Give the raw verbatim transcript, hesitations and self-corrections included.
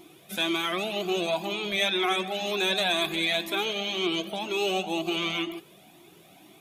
سمعوه وهم يلعبون لاهية قلوبهم